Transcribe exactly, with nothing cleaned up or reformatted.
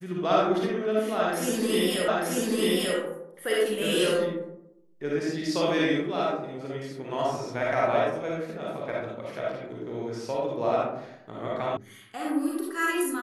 Vi dublado, eu gostei muito da dublagem. Que nem eu, que nem eu. Foi que nem eu. Eu decidi só ver ele dublado. Tem uns amigos que ficam, nossa, vai acabar e tu vai no final. Eu falo, cara, não pode ficar tranquilo, eu vou ver só dublado. Não, calma. É muito carismático.